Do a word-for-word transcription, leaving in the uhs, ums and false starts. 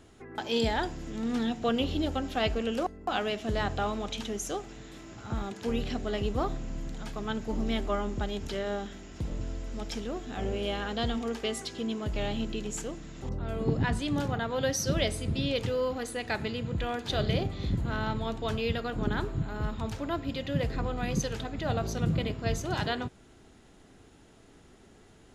এয়া পনীৰখিনি অকণ ফ্ৰাই কৰি ল'লোঁ আৰু এইফালে আটাও মঠি থৈছোঁ পুৰি খাব লাগিব অকণমান কুহুমীয়া গৰম পানীত মঠিলোঁ আৰু এয়া আদা নহৰু পেষ্টখিনি মই কেৰাহীত দি দিছোঁ আৰু আজি মই বনাব লৈছোঁ ৰেচিপি এইটো হৈছে কাবেলি বুটৰ চলে মই পনীৰ লগত বনাম সম্পূৰ্ণ ভিডিঅ'টো দেখাব নোৱাৰিছোঁ তথাপিতো অলপ চলপকৈ দেখুৱাইছোঁ আদা